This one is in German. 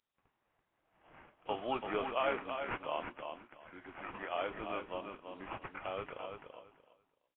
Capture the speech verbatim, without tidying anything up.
Obwohl sie aus Eisen stammt, fühlte sich die eiserne Sonne nicht kalt an.